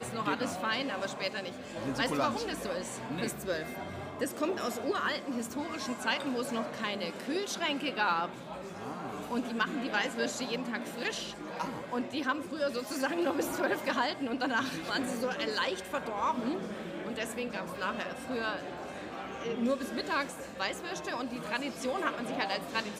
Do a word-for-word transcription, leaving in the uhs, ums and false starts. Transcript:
Ist noch genau. alles fein, aber später nicht. Weißt du, warum das so ist? Nee. Bis zwölf. Das kommt aus uralten historischen Zeiten, wo es noch keine Kühlschränke gab. Und die machen die Weißwürste jeden Tag frisch. Und die haben früher sozusagen noch bis zwölf gehalten und danach waren sie so leicht verdorben. Und deswegen gab es nachher früher nur bis mittags Weißwürste. Und die Tradition hat man sich halt als Tradition